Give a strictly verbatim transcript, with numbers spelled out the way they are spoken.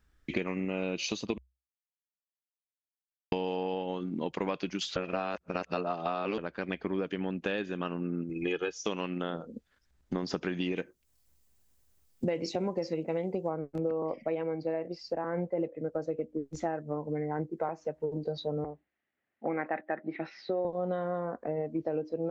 che non ci sono stato ho, ho provato giusto la, la, la carne cruda piemontese, ma non, il resto non, non saprei dire. Beh, diciamo che solitamente quando vai a mangiare al ristorante le prime cose che ti servono come antipasti appunto sono una tartare di fassona, eh, vitello